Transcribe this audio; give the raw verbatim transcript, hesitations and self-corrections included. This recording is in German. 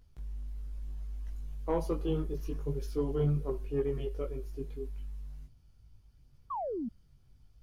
Außerdem ist sie Professorin am Perimeter-Institut.